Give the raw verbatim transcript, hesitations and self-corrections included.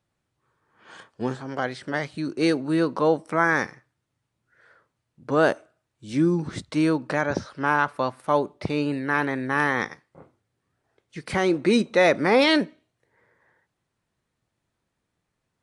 When somebody smack you, it will go flying. But you still gotta smile for fourteen ninety-nine. You can't beat that, man.